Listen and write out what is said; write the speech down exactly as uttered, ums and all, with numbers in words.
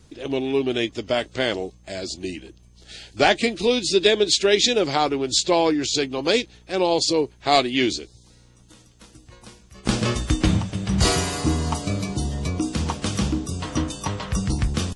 and will illuminate the back panel as needed. That concludes the demonstration of how to install your Signalmate and also how to use it.